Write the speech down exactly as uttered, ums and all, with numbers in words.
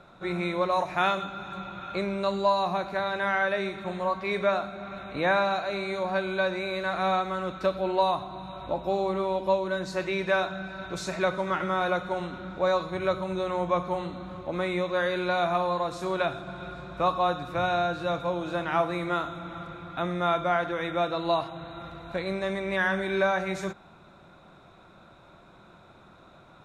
به والأرحام إن الله كان عليكم رقيبا يا أيها الذين آمنوا اتقوا الله وقولوا قولا سديدا يصلح لكم أعمالكم ويغفر لكم ذنوبكم ومن يطع الله ورسوله فقد فاز فوزا عظيما. أما بعد عباد الله، فإن من نعم الله سبحانه